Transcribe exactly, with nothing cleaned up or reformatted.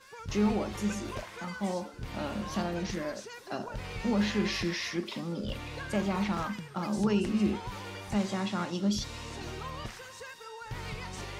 只有我自己，然后呃，相当于是呃卧室是十平米，再加上呃卫浴，再加上一个